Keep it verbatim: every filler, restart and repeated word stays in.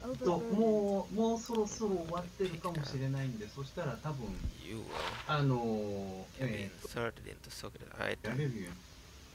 ともうもうそろそろ終わってるかもしれないんで、そしたら多分あのー、えー、やれるよ。